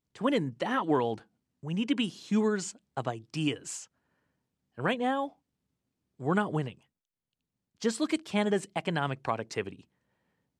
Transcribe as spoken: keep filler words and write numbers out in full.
To win in that world, we need to be hewers of ideas. And right now, we're not winning. Just look at Canada's economic productivity.